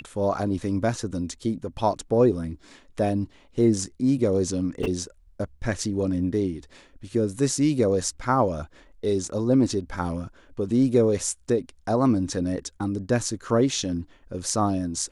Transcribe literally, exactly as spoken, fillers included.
for anything better than to keep the pot boiling, then his egoism is a petty one indeed, because this egoist power is a limited power, but the egoistic element in it and the desecration of science